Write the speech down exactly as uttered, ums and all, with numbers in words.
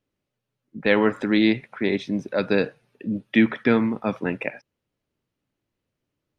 There were three creations of the Dukedom of Lancaster.